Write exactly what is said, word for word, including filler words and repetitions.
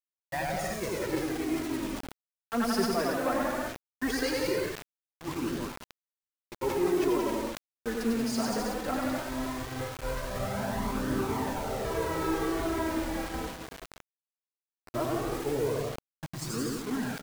I'm sitting by the fire. You're safe here. Hope you enjoy thirteen inside of the dark. Level four.